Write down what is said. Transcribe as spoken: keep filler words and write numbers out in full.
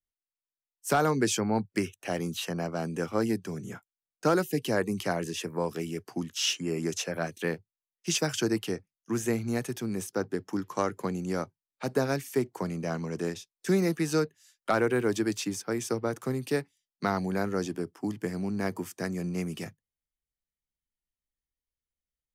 سلام به شما بهترین شنونده های دنیا. تا حالا فکر کردین که ارزش واقعی پول چیه یا چقدره؟ هیچ وقت شده که رو ذهنیتتون نسبت به پول کار کنین یا حداقل فکر کنین در موردش؟ تو این اپیزود قراره راجع به چیزهایی صحبت کنیم که معمولاً راجع به پول بهمون نگفتن یا نمیگن.